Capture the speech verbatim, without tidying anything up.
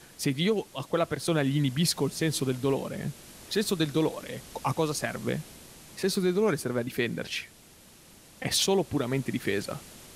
Se io a quella persona gli inibisco il senso del dolore, il senso del dolore a cosa serve? Il senso del dolore serve a difenderci. È solo puramente difesa.